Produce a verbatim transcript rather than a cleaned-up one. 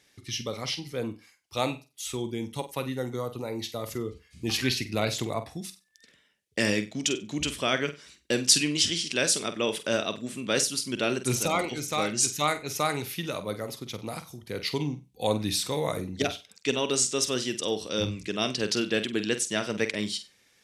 wirklich überraschend, wenn Brandt zu den Top-Verdienern gehört und eigentlich dafür nicht richtig Leistung abruft? Äh, gute, gute Frage. Ähm, zu dem nicht richtig Leistung ablauf, äh, abrufen, weißt du, es mir da letztens das sagen, es sagen, es sagen, es sagen viele, aber ganz kurz, ich habe nachgeguckt, der hat schon ordentlich Score eigentlich. Ja, genau, das ist das, was ich jetzt auch ähm, genannt hätte. Der hat über die letzten Jahre hinweg eigentlich